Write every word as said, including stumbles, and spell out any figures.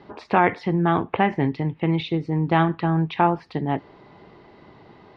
Starts in Mount Pleasant and finishes in downtown Charleston at